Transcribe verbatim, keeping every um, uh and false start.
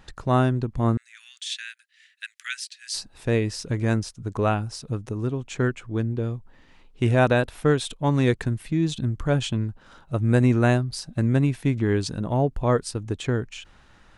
climbed upon the old shed and pressed his face against the glass of the little church window. He had at first only a confused impression of many lamps and many figures in all parts of the church.